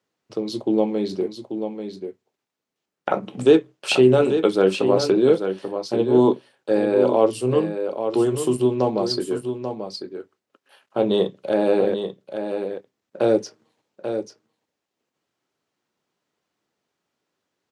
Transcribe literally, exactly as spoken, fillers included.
Tanımızı kullanmayız diyor. kullanmayız diyor. Yani ve şeyden ve özellikle şeyden bahsediyor. Özellikle bahsediyor. Hani bu e, Arzu'nun e, Arzu'nun doyumsuzluğundan bahsediyor. Doyumsuzluğundan bahsediyor. Hani e, hani e, evet. Evet.